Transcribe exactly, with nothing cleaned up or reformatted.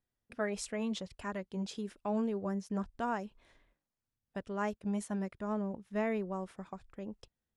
Very strange that Caddock-in-Chief only ones not die, but like Missa MacDonald very well for hot drink.